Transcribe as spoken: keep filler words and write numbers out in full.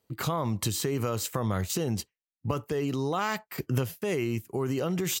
come to save us from our sins, but they lack the faith or the understanding